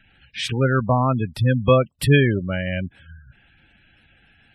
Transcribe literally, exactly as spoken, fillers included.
Schlitterbahn to Timbuktu, man.